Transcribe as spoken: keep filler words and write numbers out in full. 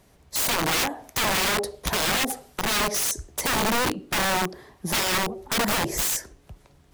soia, dod, prawf, reis, teulu, bol, ddaw, amheus.